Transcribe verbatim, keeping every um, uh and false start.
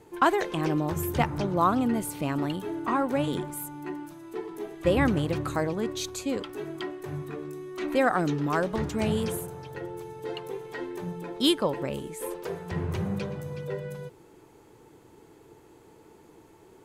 Other animals that belong in this family are rays. They are made of cartilage too. There are marbled rays, eagle rays,